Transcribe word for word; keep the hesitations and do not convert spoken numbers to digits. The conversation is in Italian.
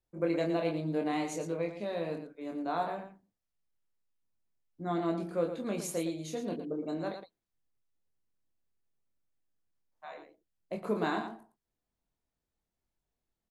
Volevi andare in Indonesia, dov'è che dovevi andare? No, no, dico, tu mi stai dicendo che volevi andare. Ok. E com'è?